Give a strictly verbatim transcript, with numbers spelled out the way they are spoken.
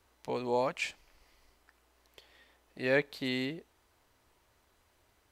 Pod Watch. E aqui